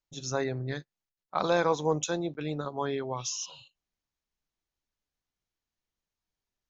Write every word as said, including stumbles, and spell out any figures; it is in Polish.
wzajemnie, ale rozłączeni byli na mojej łasce.